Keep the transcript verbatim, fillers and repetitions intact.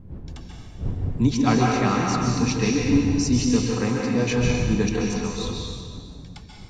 Nicht alle Clans unterstellten sich der Fremdherrschaft widerstandslos.